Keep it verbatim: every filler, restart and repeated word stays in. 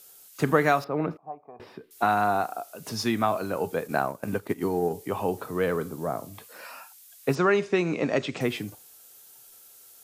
Tim Brighouse, I want to take us uh, to zoom out a little bit now and look at your, your whole career in the round. Is there anything in education